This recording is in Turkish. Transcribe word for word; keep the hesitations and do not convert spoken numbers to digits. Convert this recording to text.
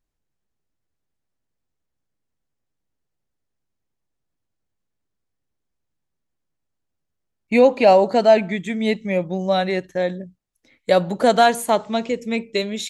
Yok ya, o kadar gücüm yetmiyor. Bunlar yeterli. Ya bu kadar satmak etmek demiş